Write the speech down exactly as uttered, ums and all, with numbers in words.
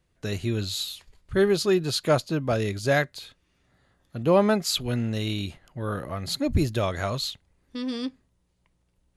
that he was previously disgusted by the exact adornments when they were on Snoopy's doghouse. Mm-hmm.